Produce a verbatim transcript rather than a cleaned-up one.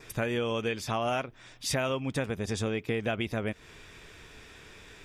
El estadio del Sabadell se ha dado muchas veces eso de que David Aben